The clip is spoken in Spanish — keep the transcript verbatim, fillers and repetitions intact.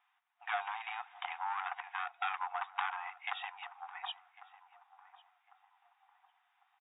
Ganoilio llegó a la ciudad algo más tarde ese mismo mes.